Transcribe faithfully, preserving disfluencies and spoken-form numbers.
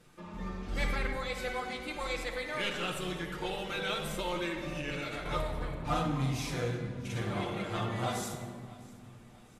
بفرمایش واقعیتی باعث فنا یه غذای کاملا سالمیه همیشه کنار هم هست